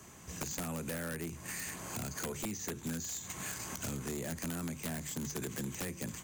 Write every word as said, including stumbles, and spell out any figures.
solidarity, uh, cohesiveness of the economic actions that have been taken.